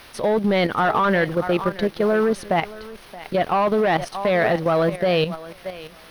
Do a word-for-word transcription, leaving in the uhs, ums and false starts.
Old men are honored with a particular respect, yet all the rest fare as well as they.